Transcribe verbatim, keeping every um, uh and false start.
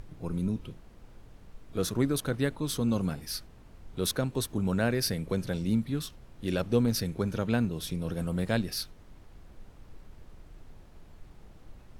por minuto. Los ruidos cardíacos son normales. Los campos pulmonares se encuentran limpios y el abdomen se encuentra blando, sin organomegalias.